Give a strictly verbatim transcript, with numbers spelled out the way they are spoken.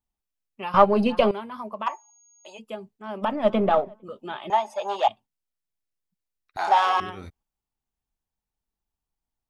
Rồi không, ở dưới chân nó nó không có bánh, ở dưới chân nó là bánh ở trên đầu, ngược lại nó sẽ như vậy. À, là